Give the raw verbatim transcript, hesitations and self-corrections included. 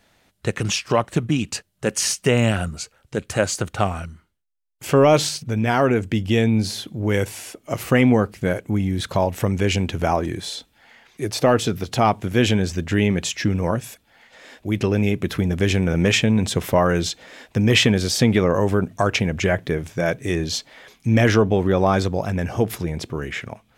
to construct a beat that stands the test of time. For us, the narrative begins with a framework that we use called From Vision to Values. It starts at the top. The vision is the dream, it's true north. We delineate between the vision and the mission insofar as the mission is a singular overarching objective that is measurable, realizable, and then hopefully inspirational.